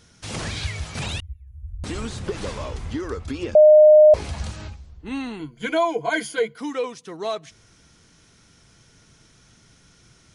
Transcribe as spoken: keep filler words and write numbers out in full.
Deuce Bigalow, European. Hmm, you know, I say kudos to Rob.